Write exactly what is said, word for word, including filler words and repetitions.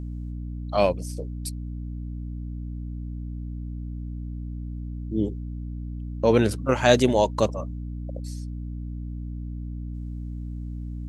اه بالظبط. مم. هو بالنسبة له الحياة دي مؤقتة. بس.